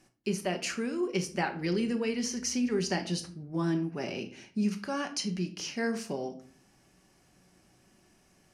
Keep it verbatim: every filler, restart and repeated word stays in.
Is that true? Is that really the way to succeed, or is that just one way? You've got to be careful